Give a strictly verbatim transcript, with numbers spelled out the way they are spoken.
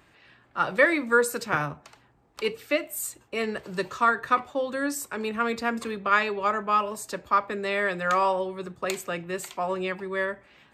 Uh, very versatile. It fits in the car cup holders. I mean, how many times do we buy water bottles to pop in there and they're all over the place like this, falling everywhere?